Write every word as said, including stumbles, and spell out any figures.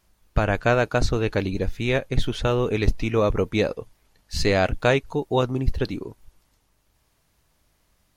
Para cada caso de caligrafía es usado el estilo apropiado, sea arcaico o administrativo.